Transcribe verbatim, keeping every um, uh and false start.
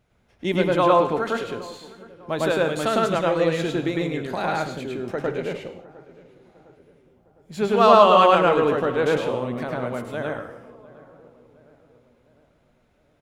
Evangelical Christians might say, my son's not really interested in being in your class since you're prejudicial. He says, well, no, I'm not really prejudicial, and we kind of went from there.